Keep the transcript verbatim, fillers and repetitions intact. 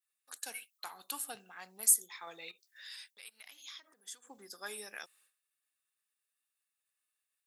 أكتر تعاطفًا مع الناس اللي حواليّا، لإن أي حد باشوفه بيتغيّر أو